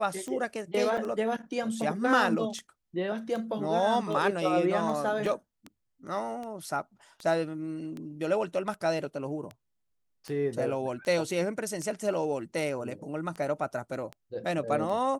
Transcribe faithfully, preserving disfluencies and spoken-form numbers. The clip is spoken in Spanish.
basura que, que llevas, lo... llevas tiempo no seas jugando, malo, chico. Llevas tiempo jugando no, mano, y todavía no, no sabes. Yo, no, o sea, o sea, yo le volteo el mascadero, te lo juro. Sí, se lo volteo. Si es en presencial, se lo volteo, le pongo el mascadero para atrás, pero de, bueno, de para no,